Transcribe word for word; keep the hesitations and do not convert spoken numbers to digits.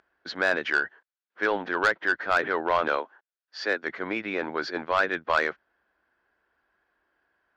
His manager, film director Kaito Rano, said the comedian was invited by a